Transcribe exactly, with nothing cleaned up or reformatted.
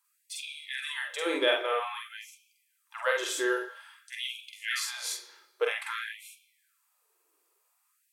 And you're doing that not only with the register and devices, but it kind of